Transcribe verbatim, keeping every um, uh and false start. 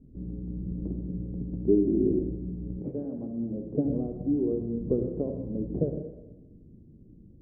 The chairman, kind of like you were when you first talked to me, tested